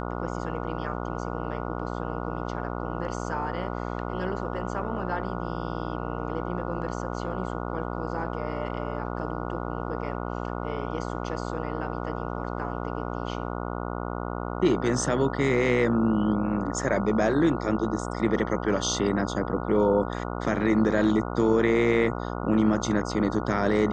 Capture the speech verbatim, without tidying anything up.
questi sono i primi attimi secondo me in cui possono cominciare a conversare, e non lo so, pensavo magari di le prime conversazioni su qualcosa che è accaduto, comunque che eh, gli è successo nella vita di importante, che dici? Sì, pensavo che mh, sarebbe bello intanto descrivere proprio la scena, cioè proprio far rendere al lettore un'immaginazione totale di